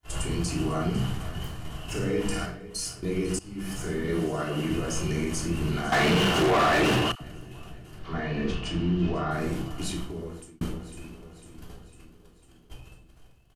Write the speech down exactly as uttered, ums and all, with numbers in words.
twenty-one, three times negative three y equals negative nine y minus two y is equal to